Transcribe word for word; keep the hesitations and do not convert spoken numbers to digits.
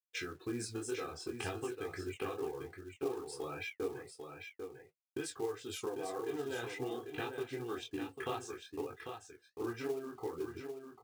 Please visit us at catholic thinkers dot org forward slash donate. This course is from our International Catholic University Classics Collection, originally recorded